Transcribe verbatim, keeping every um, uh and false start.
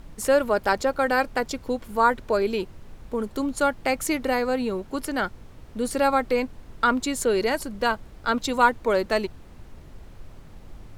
जर वताच्या कडार ताची खूब वाट पयली पूण तुमचो टॅक्सी ड्रायव्हर येवंकूच ना दुसऱ्या वाटेन आमचीं सोयऱ्यां सुद्दां आमची वाट पळयतालीं.